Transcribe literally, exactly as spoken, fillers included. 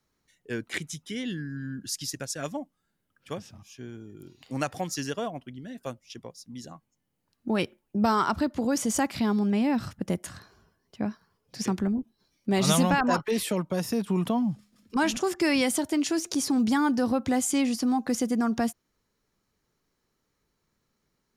euh, critiquer le, ce qui s'est passé avant. Tu vois, je... on apprend de ses erreurs, entre guillemets. Enfin, je sais pas, c'est bizarre. Oui. Ben, après, pour eux, c'est ça, créer un monde meilleur, peut-être. Tu vois, tout simplement. Mais on je sais pas. Taper moi... sur le passé tout le temps. Moi, je trouve qu'il y a certaines choses qui sont bien de replacer, justement, que c'était dans le passé.